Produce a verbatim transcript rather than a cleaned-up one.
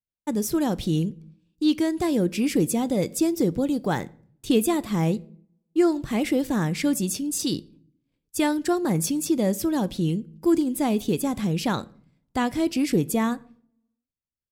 大的塑料瓶，一根带有止水夹的尖嘴玻璃管，铁架台，用排水法收集氢气，将装满氢气的塑料瓶固定在铁架台上，打开止水夹，